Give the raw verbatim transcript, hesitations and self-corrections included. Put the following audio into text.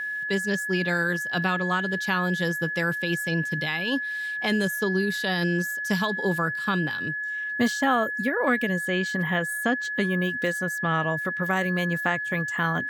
business leaders about a lot of the challenges that they're facing today and the solutions to help overcome them. Michelle, your organization has such a unique business model for providing manufacturing talent